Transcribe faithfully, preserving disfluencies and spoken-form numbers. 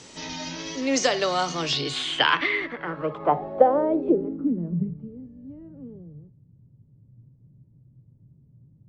Nous allons arranger ça avec ta taille et la couleur de tes